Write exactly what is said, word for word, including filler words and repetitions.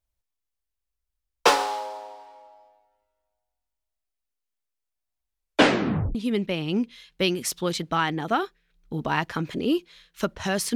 A human being being exploited by another or by a company for personal